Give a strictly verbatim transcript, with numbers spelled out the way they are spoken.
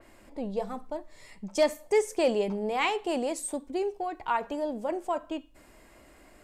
तो यहाँ पर जस्टिस के लिए, न्याय के लिए सुप्रीम कोर्ट आर्टिकल एक सौ बयालीस